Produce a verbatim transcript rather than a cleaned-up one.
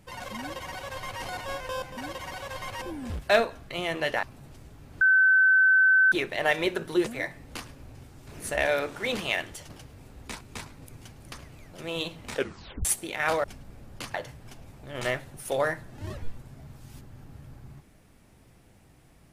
Oh, and I died. Cube, and I made the blue here. So, green hand. Let me... It's the hour. I don't know, four?